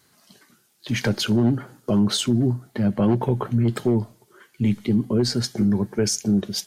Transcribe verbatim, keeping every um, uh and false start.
Die Station Bang Sue der Bangkok Metro liegt im äußersten Nordwesten des